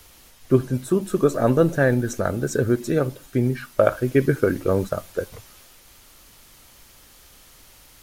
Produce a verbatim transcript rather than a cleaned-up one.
Durch den Zuzug aus anderen Teilen des Landes erhöht sich auch der finnischsprachige Bevölkerungsanteil.